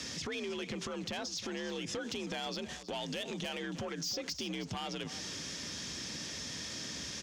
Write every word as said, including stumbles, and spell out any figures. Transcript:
Three newly confirmed tests for nearly thirteen thousand, while Denton County reported sixty new positive